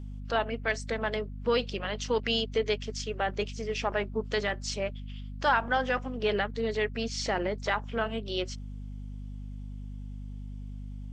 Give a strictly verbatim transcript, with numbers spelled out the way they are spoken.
তো আমি ফার্স্টে মানে বই কি মানে ছবিতে দেখেছি বা দেখেছি যে সবাই ঘুরতে যাচ্ছে। তো আমরাও যখন গেলাম দুই হাজার বিশ সালে জাফলং এ গিয়েছি।